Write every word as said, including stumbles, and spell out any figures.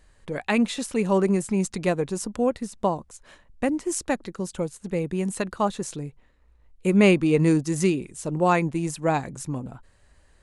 anxiously holding his knees together to support his box, bent his spectacles towards the baby and said cautiously, "It may be a new disease. Unwind these rags, Mona."